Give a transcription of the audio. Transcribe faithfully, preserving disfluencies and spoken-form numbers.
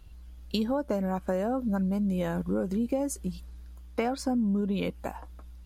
Hijo de Rafael Garmendia Rodríguez y Teresa Murrieta.